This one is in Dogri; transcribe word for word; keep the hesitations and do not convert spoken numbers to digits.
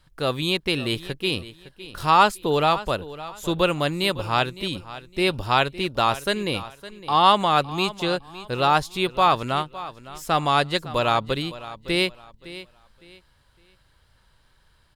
कवियें ते लेखकें, खास तौरा पर सुब्रमण्य भारती ते भारतीदासन ने आम आदमी च राश्ट्री भावना, समाजक बराबरी ते